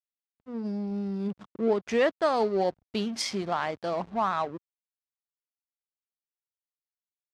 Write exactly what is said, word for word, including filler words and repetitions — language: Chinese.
嗯，我觉得我比起来的话，